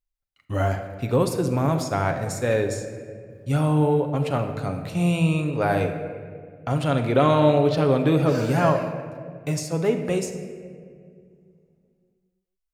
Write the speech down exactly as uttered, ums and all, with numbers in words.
Right. He goes to his mom's side and says, "Yo, I'm trying to become king, like, I'm trying to get on, what y'all gonna do? Help me out." And so they basi